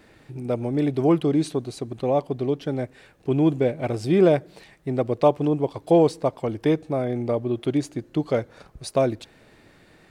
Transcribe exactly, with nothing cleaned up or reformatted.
da bomo imeli dovolj turistov, da se bodo lahko določene ponudbe razvile in da bo ta ponudba kakovostna, kvalitetna in da bodo turisti tukaj ostali.